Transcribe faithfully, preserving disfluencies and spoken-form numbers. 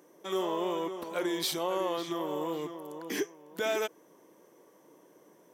پریشان و در